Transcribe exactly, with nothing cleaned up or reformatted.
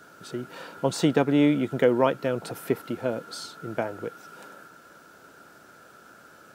See, on C W you can go right down to fifty hertz in bandwidth.